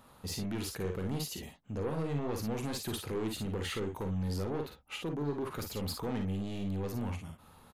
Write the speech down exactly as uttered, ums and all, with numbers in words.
Симбирское поместье давало ему возможность устроить небольшой конный завод, что было бы в Костромском имении невозможно.